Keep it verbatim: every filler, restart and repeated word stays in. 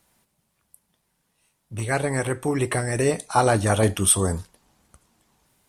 Bigarren Errepublikan ere hala jarraitu zuen.